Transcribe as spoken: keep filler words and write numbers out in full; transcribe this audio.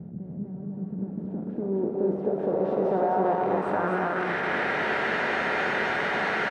Structural, those structural issues around it is um,